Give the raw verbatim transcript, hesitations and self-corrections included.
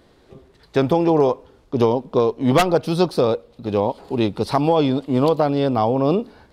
전통적으로 그죠 그 위반과 주석서 그죠 우리 그 산모와 민호 단위에 나오는